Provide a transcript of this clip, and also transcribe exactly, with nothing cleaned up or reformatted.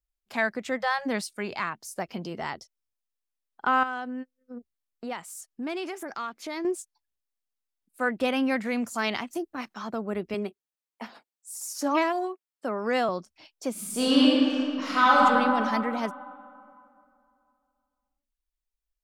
caricature done, there's free apps that can do that. Um, yes, many different options for getting your dream client. I think my father would have been so thrilled to see how Dream one hundred has